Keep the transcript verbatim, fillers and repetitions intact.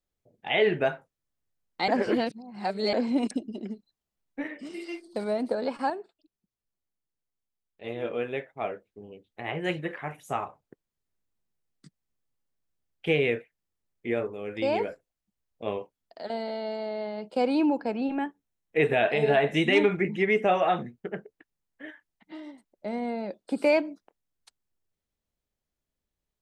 علبة. أنا حبل. طب أنت قولي حرف. ايه اقول لك حرف؟ ماشي. انا عايز اديك حرف صعب. كيف؟ يلا وريني كيف. بقى. اه. آه... كريم وكريمة. ايه ده ايه ده، آه... انت دايما بتجيبي توأم. آه... كتاب.